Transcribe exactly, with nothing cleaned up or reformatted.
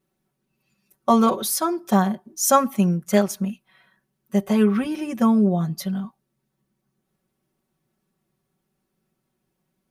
Although sometimes something tells me that I really don't want to know.